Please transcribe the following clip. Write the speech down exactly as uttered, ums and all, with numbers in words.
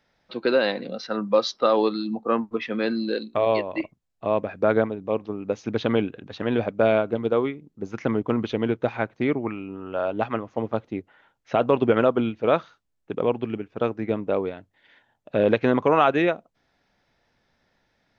وكده يعني مثلا الباستا او المكرونه بشاميل الحاجات اه دي. اه بحبها جامد برضو، بس البشاميل البشاميل اللي بحبها جامد قوي، بالذات لما يكون البشاميل بتاعها كتير واللحمه المفرومه فيها كتير. ساعات برضو بيعملوها بالفراخ، تبقى برضو اللي بالفراخ دي جامده قوي يعني. آه لكن المكرونه العاديه